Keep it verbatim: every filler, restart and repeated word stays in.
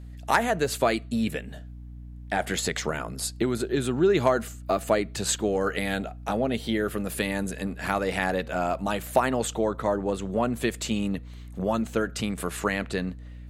I had this fight even after six rounds. It was it was a really hard uh, fight to score, and I want to hear from the fans and how they had it. Uh, my final scorecard was one fifteen, one thirteen for Frampton.